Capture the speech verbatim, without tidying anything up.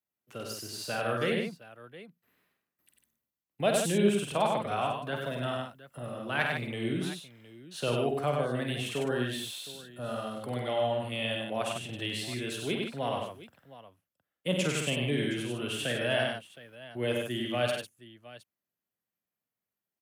This is Saturday. Saturday. Much news to talk about. Definitely not uh, lacking news. So we'll cover many stories uh, going on in Washington, D C this week. A lot of interesting news, we'll just say that, with the vice